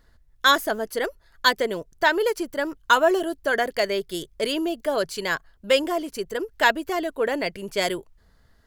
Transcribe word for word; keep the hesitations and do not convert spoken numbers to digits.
ఆ సంవత్సరం అతను తమిళ చిత్రం అవళ్ ఒరు తోదర్ కథైకి రీమేక్గా వచ్చిన బెంగాలీ చిత్రం కబితాలో కూడా నటించారు.